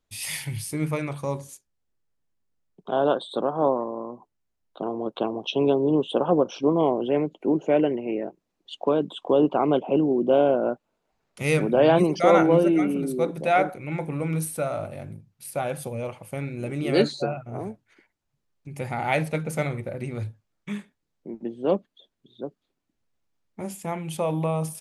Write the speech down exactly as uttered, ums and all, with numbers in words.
مش سيمي فاينال خالص. آه لا الصراحة كانوا كانوا ماتشين جامدين، والصراحة برشلونة زي ما انت تقول فعلا هي سكواد سكواد اتعمل حلو، وده هي وده يعني الميزه ان شاء كمان الله الميزه كمان في السكواد يبقى حلو. بتاعك ان هم كلهم لسه يعني لسه عيال صغيره حرفيا. لامين يامال لسه ده اه. انت عيل في ثالثه ثانوي تقريبا. بالظبط بالظبط. بس يا عم ان شاء الله